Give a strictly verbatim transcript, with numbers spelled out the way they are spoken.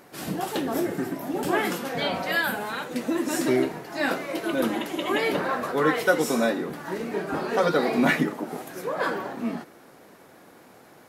俺来たことないよ。食べたことないよここ。そうなの？うん。